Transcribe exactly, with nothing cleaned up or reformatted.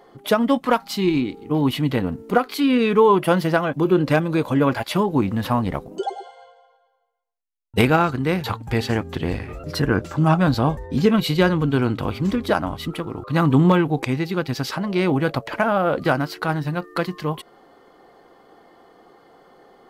짱도 뿌락지로 의심이 되는, 뿌락지로 전 세상을, 모든 대한민국의 권력을 다 채우고 있는 상황이라고. 내가 근데 적폐 세력들의 일체를 폭로하면서 이재명 지지하는 분들은 더 힘들지 않아. 심적으로 그냥 눈 멀고 개돼지가 돼서 사는 게 오히려 더 편하지 않았을까 하는 생각까지 들어.